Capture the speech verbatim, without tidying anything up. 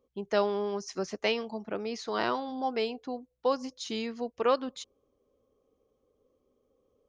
Então, se você tem um compromisso, é um momento positivo, produti